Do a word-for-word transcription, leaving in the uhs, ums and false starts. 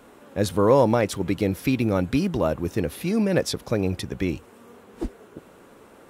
as varroa mites will begin feeding on bee blood within a few minutes of clinging to the bee.